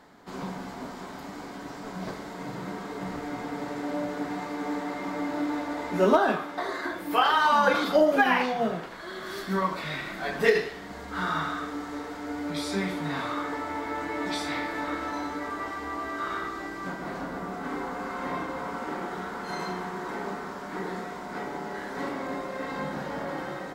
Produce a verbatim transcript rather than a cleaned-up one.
He's alive! Wow, he's oh, back! You're okay. I did it. You're safe now. You're safe.